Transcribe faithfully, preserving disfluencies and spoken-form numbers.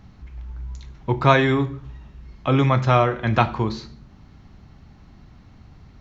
Okayu, Alu Matar and tacos.